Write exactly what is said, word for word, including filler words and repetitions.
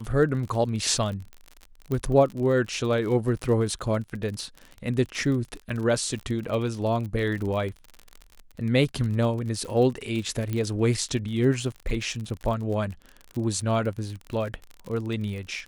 I've heard him call me son. With what words shall I overthrow his confidence in the truth and rectitude of his long-buried wife, and make him know in his old age that he has wasted years of patience upon one who was not of his blood or lineage?